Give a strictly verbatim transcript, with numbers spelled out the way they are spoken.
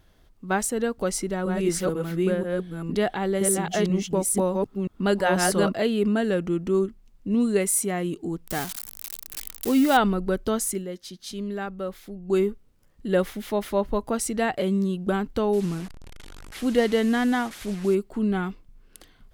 va se ɖe kɔsiɖa wuieve megbe ɖe ale si dzinukpɔkpɔ megasɔ eye mele ɖoɖo nu ɣe sia ɣi o ta. Woyɔa amegbetɔ si le tsitsim la be fugboe le fufɔfɔ ƒe kɔsiɖa enyi gbãtɔwo me. Fuɖeɖe nana fugboe kuna.